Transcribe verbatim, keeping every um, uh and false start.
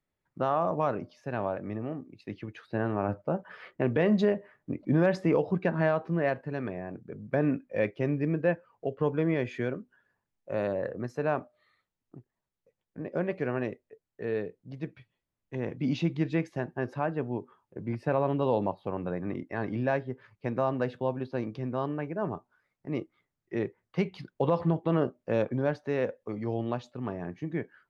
Daha var, iki sene var minimum, işte iki buçuk senen var hatta. Yani bence üniversiteyi okurken hayatını erteleme yani. Ben e, kendimi de o problemi yaşıyorum. E, mesela hani örnek veriyorum, hani e, gidip e, bir işe gireceksen, hani sadece bu bilgisayar alanında da olmak zorunda değil. Yani, yani illa ki kendi alanında iş bulabiliyorsan kendi alanına gir, ama hani e, tek odak noktanı e, üniversiteye yoğunlaştırma yani. Çünkü